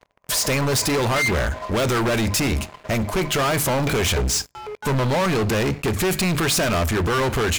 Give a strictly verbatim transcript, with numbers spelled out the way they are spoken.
stainless steel hardware, weather-ready teak, and quick-dry foam cushions. For Memorial Day, get fifteen percent off your Burrow purchase.